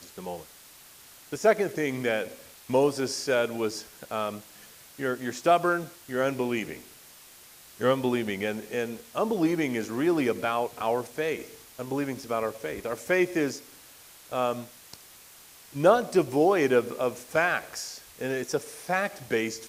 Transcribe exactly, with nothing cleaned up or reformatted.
just a moment. The second thing that Moses said was, um, you're, you're stubborn, you're unbelieving. You're unbelieving. And, and unbelieving is really about our faith. Unbelieving is about our faith. Our faith is um, not devoid of, of facts. And it's a fact-based